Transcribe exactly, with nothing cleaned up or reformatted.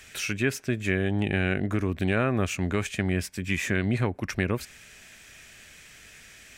trzydziesty dzień grudnia. Naszym gościem jest dziś Michał Kuczmierowski.